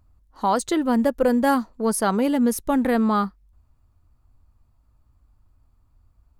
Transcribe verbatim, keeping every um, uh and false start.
Hostel வந்தப்புறம் தான் உன் சமையல மிஸ் பண்றேன்மா.